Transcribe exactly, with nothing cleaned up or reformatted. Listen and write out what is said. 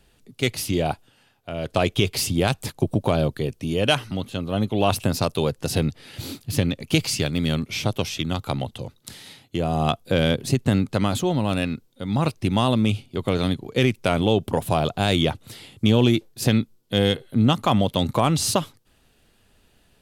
keksiä tai keksijät, kun kukaan ei oikein tiedä, mutta se on tällainen niin kuin lasten satu, että sen, sen keksijän nimi on Satoshi Nakamoto. Ja äh, sitten tämä suomalainen Martti Malmi, joka oli niin kuin erittäin low profile äijä, niin oli sen äh, Nakamoton kanssa